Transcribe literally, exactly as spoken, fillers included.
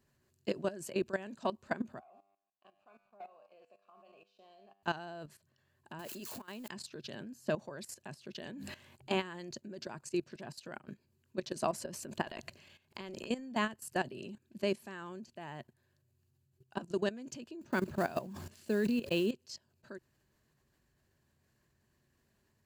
it was a brand called PremPro. And PremPro is a combination of uh, equine estrogen, so horse estrogen, and medroxyprogesterone, which is also synthetic. And in that study, they found that of the women taking PremPro, thirty-eight